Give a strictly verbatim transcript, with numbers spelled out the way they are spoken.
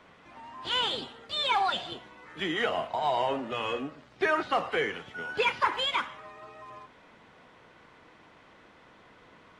Ei, dia hoje? Dia? Ah, não. Terça-feira, senhor. Terça-feira?